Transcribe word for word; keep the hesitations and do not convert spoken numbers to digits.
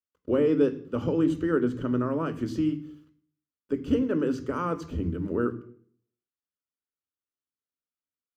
way that the Holy Spirit has come in our life. You see, the kingdom is God's kingdom, where